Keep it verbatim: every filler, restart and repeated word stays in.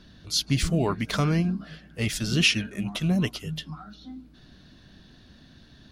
before becoming a physician in Connecticut.